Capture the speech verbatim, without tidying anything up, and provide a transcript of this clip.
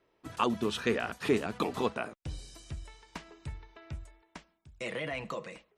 Autos G E A, G E A con J. Herrera en COPE.